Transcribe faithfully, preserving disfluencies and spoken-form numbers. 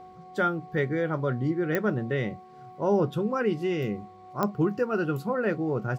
복장팩을 한번 리뷰를 해봤는데 어 정말이지 아 볼 때마다 좀 설레고 다시